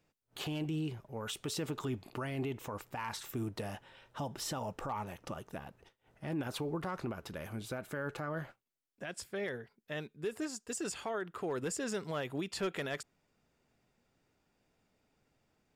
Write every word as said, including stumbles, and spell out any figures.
candy or specifically branded for fast food to help sell a product like that. And that's what we're talking about today. Is that fair, Tyler? That's fair. And this is this is hardcore. This isn't like we took an ex